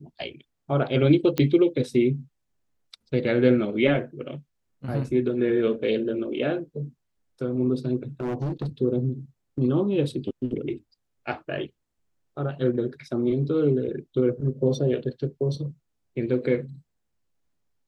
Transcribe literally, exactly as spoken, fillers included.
Ahí. Ahora, el único título que sí sería el del noviazgo, ¿no? Ahí Ujú. sí es donde digo que el del noviazgo. Todo el mundo sabe que estamos juntos, tú eres mi, mi novia, así tú listo. Hasta ahí. Ahora, el del casamiento, el de tú eres mi esposa, yo te tu esposo, siento que